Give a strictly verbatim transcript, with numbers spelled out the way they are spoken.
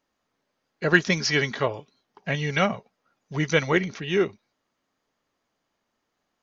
Everything's getting cold, and you know, we've been waiting for you.